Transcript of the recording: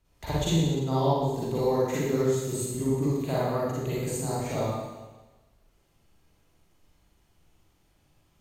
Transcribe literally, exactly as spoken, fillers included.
Touching the knob of the door triggers this Bluetooth camera to take a snapshot.